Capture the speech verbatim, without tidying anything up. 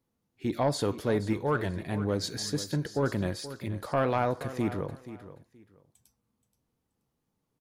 He also played the organ and was assistant organist in Carlisle Cathedral.